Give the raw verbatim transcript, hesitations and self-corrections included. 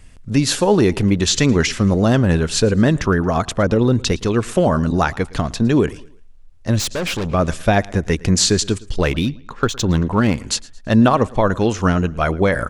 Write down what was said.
These folia can be distinguished from the laminate of sedimentary rocks by their lenticular form and lack of continuity, and especially by the fact that they consist of platy, crystalline grains, and not of particles rounded by wear.